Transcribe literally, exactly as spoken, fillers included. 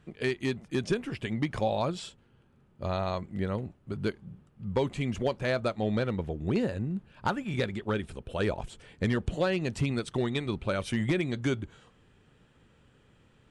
it, it it's interesting because, uh, you know, the, both teams want to have that momentum of a win. I think you got to get ready for the playoffs. And you're playing a team that's going into the playoffs, so you're getting a good